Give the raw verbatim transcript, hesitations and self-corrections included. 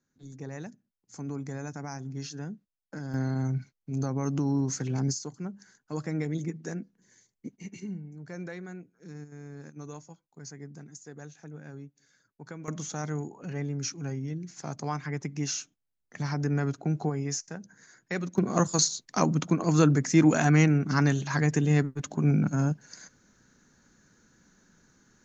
الجلالة. فندق الجلالة تبع الجيش ده. آه ده برضو في العين السخنة. هو كان جميل جدا. وكان دايما آه نظافة كويسة جدا، استقبال حلو قوي، وكان برضو سعره غالي مش قليل. فطبعا حاجات الجيش إلى حد ما بتكون كويسة. هي بتكون أرخص أو بتكون أفضل بكتير وأمان عن الحاجات اللي هي بتكون آه